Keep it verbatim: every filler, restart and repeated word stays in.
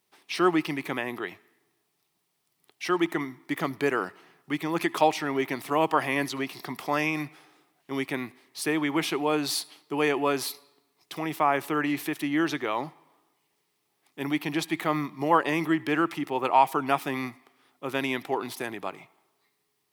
Sure, we can become angry. Sure, we can become bitter. We can look at culture and we can throw up our hands and we can complain and we can say we wish it was the way it was twenty-five, thirty, fifty years ago. And we can just become more angry, bitter people that offer nothing of any importance to anybody.